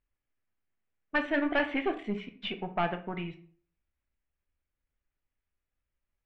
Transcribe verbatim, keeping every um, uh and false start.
Mas você não precisa se sentir culpada por isso.